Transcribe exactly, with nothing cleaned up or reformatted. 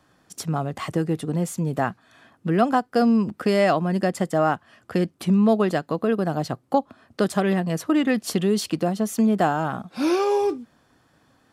지친 마음을 다독여주곤 했습니다. 물론 가끔 그의 어머니가 찾아와 그의 뒷목을 잡고 끌고 나가셨고 또 저를 향해 소리를 지르시기도 하셨습니다.